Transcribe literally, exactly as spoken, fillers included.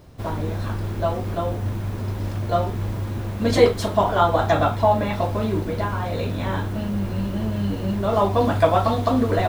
ไปอะค่ะแล้วแล้วแล้วไม่ใช่เฉพาะเราอะแต่แบบพ่อแม่เขาก็อยู่ไม่ได้อะไรเงี้ยแล้วเราก็เหมือนกับว่าต้องต้องดูแล